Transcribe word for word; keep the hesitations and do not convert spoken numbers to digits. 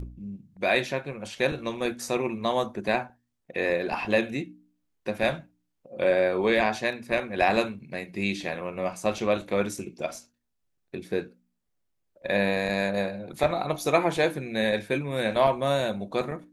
باي شكل من الاشكال ان هم يكسروا النمط بتاع آه، الاحلام دي. انت فاهم؟ آه، وعشان فاهم العالم ما ينتهيش يعني، وانه ما يحصلش بقى الكوارث اللي بتحصل في الفيلم. آه، فانا انا بصراحه شايف ان الفيلم نوعا ما مكرر.